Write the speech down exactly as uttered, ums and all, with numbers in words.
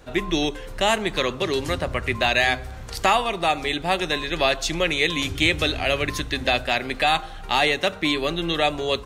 ಬಿದ್ದು ಕಾರ್ಮಿಕರೊಬ್ಬರು ಮೃತಪಟ್ಟಿದ್ದಾರೆ. ಸ್ಥಾವರದ ಮೇಲ್ಭಾಗದಲ್ಲಿರುವ ಚಿಮಣಿಯಲ್ಲಿ ಕೇಬಲ್ ಅಳವಡಿಸುತ್ತಿದ್ದ ಕಾರ್ಮಿಕ ಆಯ ತಪ್ಪಿ ಒಂದು ನೂರ ಮೂವತ್ತು